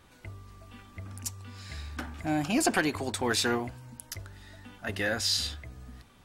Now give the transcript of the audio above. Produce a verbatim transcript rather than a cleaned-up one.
Uh, he has a pretty cool torso, I guess.